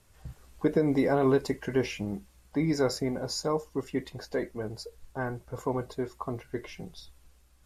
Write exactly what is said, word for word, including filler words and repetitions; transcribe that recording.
Within the analytic tradition, these are seen as self-refuting statements and performative contradictions.